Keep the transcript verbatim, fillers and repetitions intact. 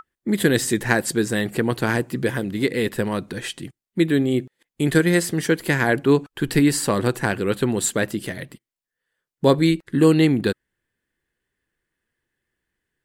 میتونستید حدس بزنید که ما تا حدی به همدیگه اعتماد داشتیم. میدونید اینطوری حس میشد که هر دو تو طی سالها تغییرات مثبتی کردیم. بابی لو نمیداد.